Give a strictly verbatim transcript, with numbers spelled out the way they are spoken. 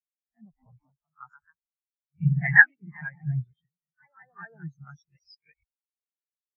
and of course, in dynamic recycling, I use much less stress.